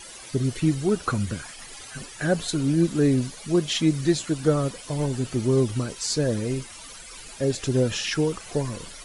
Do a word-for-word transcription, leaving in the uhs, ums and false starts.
But if he would come back, how absolutely would she disregard all that the world might say as to their short quarrel?